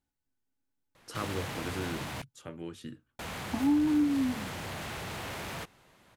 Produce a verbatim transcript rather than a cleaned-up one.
差不多，我就是传播系的。哦，